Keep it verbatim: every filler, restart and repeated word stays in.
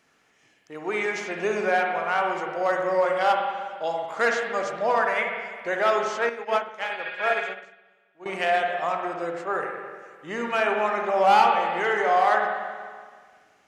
And we used to do that when I was a boy growing up on Christmas morning to go see what kind of presents we had under the tree. You may want to go out in your yard